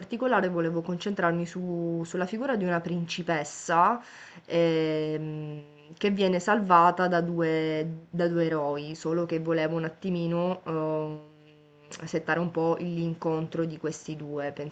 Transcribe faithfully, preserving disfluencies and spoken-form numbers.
particolare volevo concentrarmi su- sulla figura di una principessa ehm, che viene salvata da due, da due eroi, solo che volevo un attimino ehm, settare un po' l'incontro di questi due.